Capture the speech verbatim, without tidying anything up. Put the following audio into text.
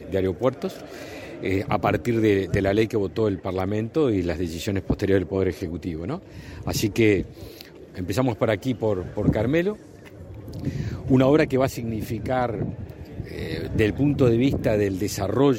de aeropuertos, eh, a partir de, de la ley que votó el Parlamento y las decisiones posteriores del Poder Ejecutivo, ¿no? Así que empezamos por aquí, por, por Carmelo, una obra que va a significar, eh, desde el punto de vista del desarrollo